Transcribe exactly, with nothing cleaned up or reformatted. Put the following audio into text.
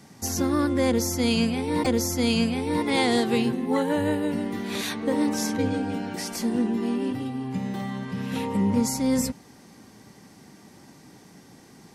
Song that is singing, that is singing every word that speaks to me. And this is